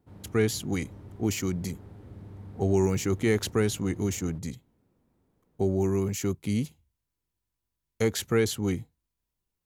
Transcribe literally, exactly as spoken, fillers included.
Expressway Oshodi, Oworonsoki Expressway Oshodi, Oworonsoki Expressway